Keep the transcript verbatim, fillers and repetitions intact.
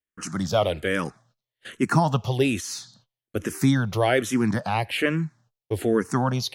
but he's out on bail. You call the police, but the fear drives you into action before authorities